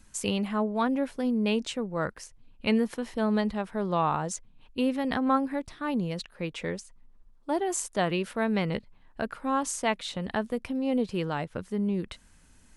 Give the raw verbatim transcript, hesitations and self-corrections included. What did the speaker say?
seeing how wonderfully nature works in the fulfillment of her laws, even among her tiniest creatures, let us study for a minute a cross-section of the community life of the newt.